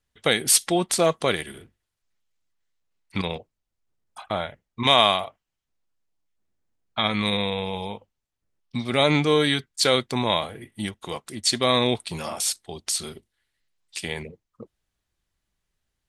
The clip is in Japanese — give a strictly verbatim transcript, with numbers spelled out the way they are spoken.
やっぱりスポーツアパレルの、はい。まあ、あのーブランドを言っちゃうと、まあ、よくわか、一番大きなスポーツ系の。